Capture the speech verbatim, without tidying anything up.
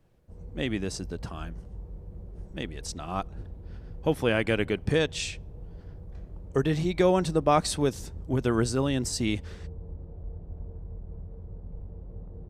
Maybe this is the time. Maybe it's not. Hopefully I get a good pitch. Or did he go into the box with, with a resiliency